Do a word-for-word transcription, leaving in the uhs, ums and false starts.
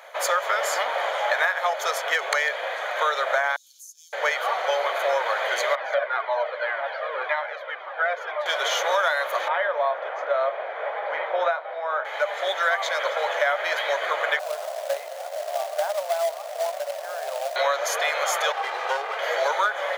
surface, mm-hmm. and that helps us get weight further back, weight from blowing forward, because you want to send that ball up in there. Absolutely. Now, as we progress into the short irons, the higher lofted stuff, we pull that more, the pull direction of the whole cavity is more perpendicular to the base. That allows more material, more of the stainless steel to be lowered forward.